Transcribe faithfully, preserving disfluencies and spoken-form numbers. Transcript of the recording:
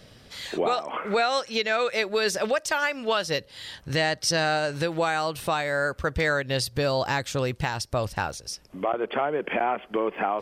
Wow. Well, well, you know, it was, what time was it that uh, the wildfire preparedness bill actually passed both houses? By the time it passed both houses,